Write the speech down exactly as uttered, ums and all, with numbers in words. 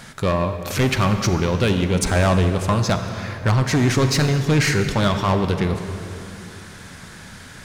个非常主流的一个材料的一个方向。然后至于说铅磷灰石同氧化物的这个